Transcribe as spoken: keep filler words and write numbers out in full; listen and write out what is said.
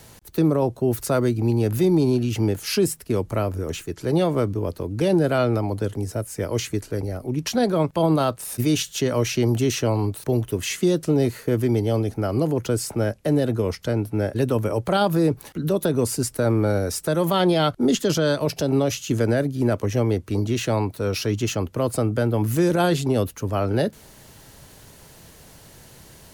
W tym roku w całej gminie wymieniliśmy wszystkie oprawy oświetleniowe. Była to generalna modernizacja oświetlenia ulicznego. Ponad dwieście osiemdziesiąt punktów świetlnych wymienionych na nowoczesne, energooszczędne ledowe oprawy. Do tego system sterowania. Myślę, że oszczędności w energii na poziomie pięćdziesiąt do sześćdziesięciu procent będą wyraźnie odczuwalne.